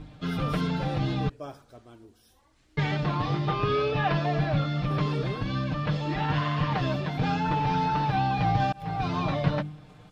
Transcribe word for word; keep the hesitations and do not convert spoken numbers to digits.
Barca, Manus.